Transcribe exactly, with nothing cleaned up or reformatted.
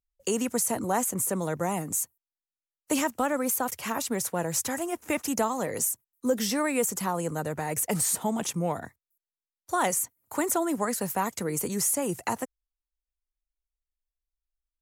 eighty percent less than similar brands. They have buttery soft cashmere sweaters starting at fifty dollars, luxurious Italian leather bags, and so much more. Plus, Quince only works with factories that use safe, ethical